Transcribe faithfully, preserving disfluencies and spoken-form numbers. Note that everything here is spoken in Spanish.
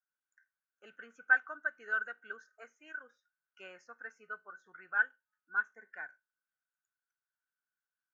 El principal competidor de Plus es Cirrus, que es ofrecido por su rival, Mastercard.